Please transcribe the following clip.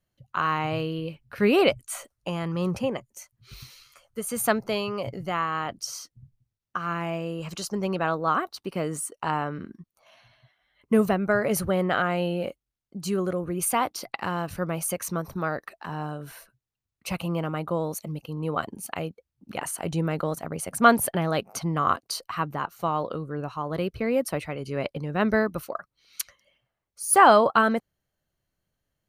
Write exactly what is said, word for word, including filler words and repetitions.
I create it and maintain it. This is something that I have just been thinking about a lot because um, November is when I do a little reset uh, for my six-month mark of checking in on my goals and making new ones. I yes, I do my goals every six months, and I like to not have that fall over the holiday period, so I try to do it in November before. So um,